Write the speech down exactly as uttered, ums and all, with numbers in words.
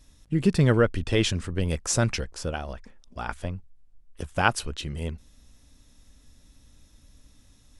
You're getting a reputation for being eccentric, said Alec, laughing. If that's what you mean.